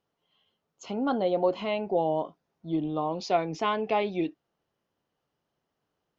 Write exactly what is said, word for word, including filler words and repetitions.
請問你有無聽過元朗上山雞穴